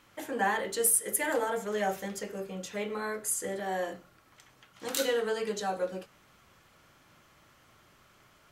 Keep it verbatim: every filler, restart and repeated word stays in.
From that, it just, it's got a lot of really authentic looking trademarks. It, uh, I think they did a really good job replicating.